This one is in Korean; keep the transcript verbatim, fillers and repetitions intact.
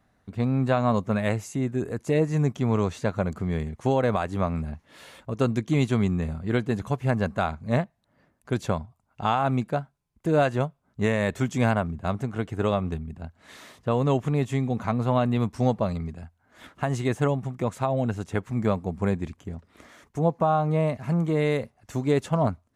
굉장한 어떤 애시드, 재즈 느낌으로 시작하는 금요일. 구월의 마지막 날. 어떤 느낌이 좀 있네요. 이럴 때 이제 커피 한 잔 딱, 예? 그렇죠. 아, 합니까? 뜨하죠? 예, 둘 중에 하나입니다. 아무튼 그렇게 들어가면 됩니다. 자, 오늘 오프닝의 주인공 강성아님은 붕어빵입니다. 한식의 새로운 품격 사홍원에서 제품 교환권 보내드릴게요. 붕어빵에 한 개에 두 개에 천 원.